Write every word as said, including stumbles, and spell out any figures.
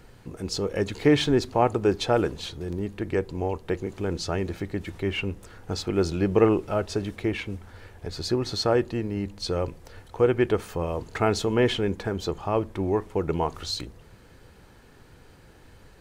And so education is part of the challenge. They need to get more technical and scientific education as well as liberal arts education. And so civil society needs uh, quite a bit of uh, transformation in terms of how to work for democracy.